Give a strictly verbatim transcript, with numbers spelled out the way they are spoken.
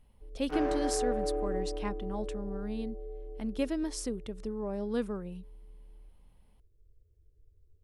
Take him to the servants' quarters, Captain Ultramarine, and give him a suit of the royal livery.